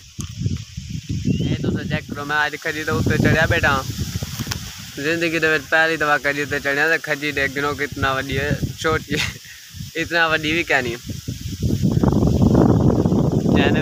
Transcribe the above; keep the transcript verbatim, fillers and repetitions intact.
ये तो चेक करो मैं आज खजी तो उत्ते चढ़िया बैठा जिंदगी तो पहली दफा खजी उत्ते चढ़िया तो खजी देख गिनो कितना वड्डी है छोटी इतना वड्डी भी क्या नहीं।